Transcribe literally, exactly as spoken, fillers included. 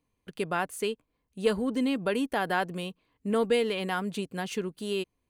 کے بعد سے یہود نے بڑی تعداد میں نوبل انعام جیتنا شروع کیے۔